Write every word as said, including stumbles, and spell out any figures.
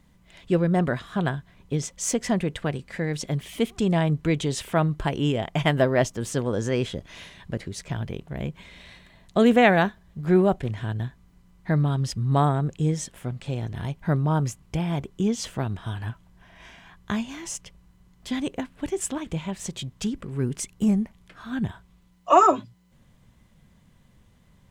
You'll remember Hana is six hundred twenty curves and fifty-nine bridges from Paia and the rest of civilization. But who's counting, right? Oliveira grew up in Hana. Her mom's mom is from Keanai. Her mom's dad is from Hana. I asked Johnny uh, what it's like to have such deep roots in Hana. Oh,